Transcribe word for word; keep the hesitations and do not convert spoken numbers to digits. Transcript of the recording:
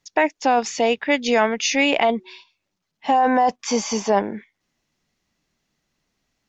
aspect of sacred geometry and Hermeticism.